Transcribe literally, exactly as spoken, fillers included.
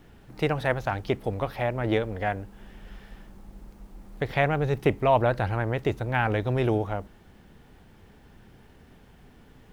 ที่ต้องใช้ภาษาอังกฤษผมก็แคสมาเยอะเหมือนกันไปแคสมาเป็นสิบรอบแล้วแต่ทำไมไม่ติดสักงานเลยก็ไม่รู้ครับ